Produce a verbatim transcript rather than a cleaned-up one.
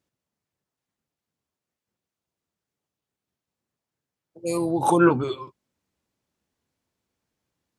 وكله بي...